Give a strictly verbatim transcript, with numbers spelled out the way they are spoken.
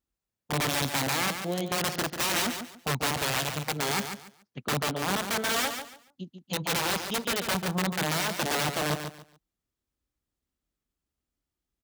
Cuando la empanada puede llegar a ser cara, comprarte varias empanadas, te compras una empanada y y en general siempre le compras una empanada que te va a caber